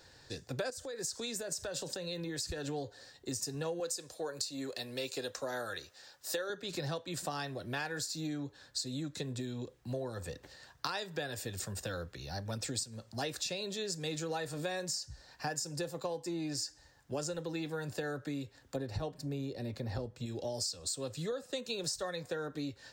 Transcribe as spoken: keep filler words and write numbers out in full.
The best way to squeeze that special thing into your schedule is to know what's important to you and make it a priority. Therapy can help you find what matters to you so you can do more of it. I've benefited from therapy. I went through some life changes, major life events, had some difficulties, wasn't a believer in therapy, but it helped me and it can help you also. So if you're thinking of starting therapy,